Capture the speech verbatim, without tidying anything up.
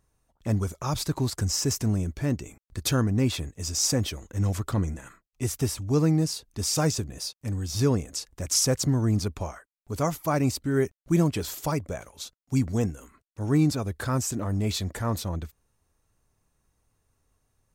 And with obstacles consistently impending, determination is essential in overcoming them. It's this willingness, decisiveness, and resilience that sets Marines apart. With our fighting spirit, we don't just fight battles, we win them. Marines are the constant our nation counts on to